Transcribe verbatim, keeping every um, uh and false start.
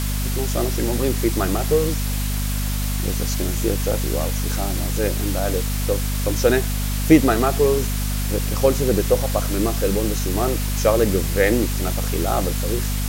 כמו שאנשים אומרים, fit my matters, וזה אשכנזי יצאתי, וואו, סליחה, מה זה, אין בעיה להיות, טוב, לא משנה, fit my macros, וככל שזה בתוך הפחמימה, חלבון ושומן, אפשר לגוון מבחינת אכילה, אבל צריך